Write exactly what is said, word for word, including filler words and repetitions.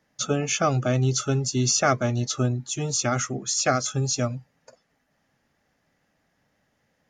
村上白泥村及下白泥村均辖属下村乡。